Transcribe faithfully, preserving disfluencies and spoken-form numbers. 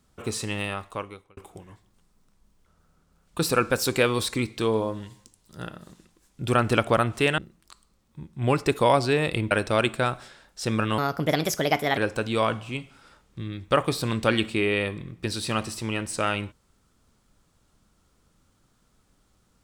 che se ne accorga qualcuno. Questo era il pezzo che avevo scritto eh, durante la quarantena. Molte cose in retorica sembrano completamente scollegate dalla realtà di oggi, mh, però questo non toglie che penso sia una testimonianza in